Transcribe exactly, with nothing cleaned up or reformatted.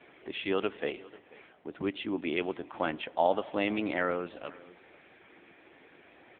the shield of faith, with which you will be able to quench all the flaming arrows of